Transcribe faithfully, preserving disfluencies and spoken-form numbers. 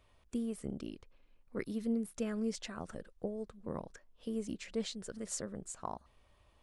These, indeed, were even in Stanley's childhood old-world, hazy traditions of the servants' hall.